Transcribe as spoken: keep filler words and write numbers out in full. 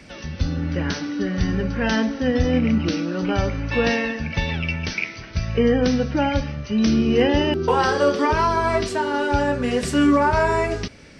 Dancing and prancing in Jingle Bell Square, in the frosty air. What a bright time, it's a ride.